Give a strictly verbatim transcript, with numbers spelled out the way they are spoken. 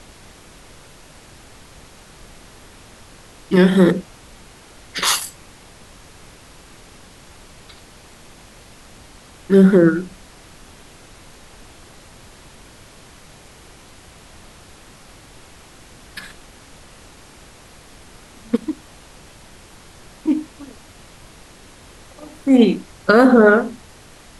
Aham. Aham. Sim. Aham.